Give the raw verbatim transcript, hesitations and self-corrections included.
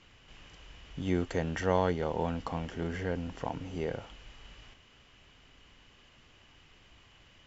You can draw your own conclusion from here.